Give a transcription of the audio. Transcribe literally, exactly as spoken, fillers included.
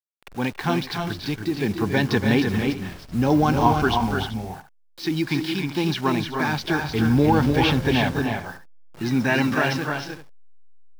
When it comes to predictive and preventive maintenance, no one offers more. So you can keep things running faster and more efficient than ever. Isn't that impressive?